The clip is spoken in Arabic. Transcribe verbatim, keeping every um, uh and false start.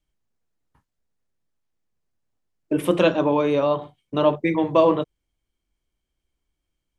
الفطرة الأبوية، اه نربيهم بقى ونت...